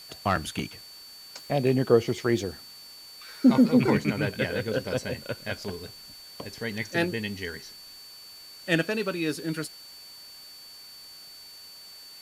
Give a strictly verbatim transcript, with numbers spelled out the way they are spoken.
Arms Geek. And in your grocer's freezer. Oh, of course. No, that yeah, that goes without saying. Absolutely. It's right next to and, the bin in Jerry's. And if anybody is interested